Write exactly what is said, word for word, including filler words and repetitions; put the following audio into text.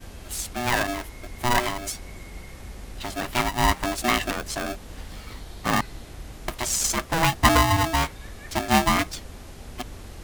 smelling of foreheads. Because we're kind of off on Smash Mode, so uh, have to separate them a little bit to do that.